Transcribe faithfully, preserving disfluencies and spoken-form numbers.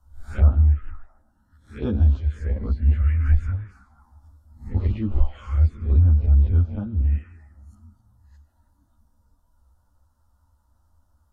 So, didn't I just say I was enjoying myself? What could you possibly have done to offend me?